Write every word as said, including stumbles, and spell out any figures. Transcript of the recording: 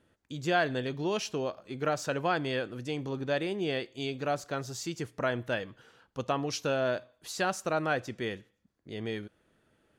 идеально легло, что игра со Львами в День Благодарения и игра с Канзас-Сити в прайм-тайм. Потому что вся страна теперь, я имею в виду